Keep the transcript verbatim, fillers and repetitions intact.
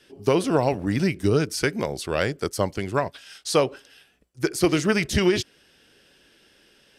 Those are all really good signals, right? That something's wrong. So, th- so there's really two issues.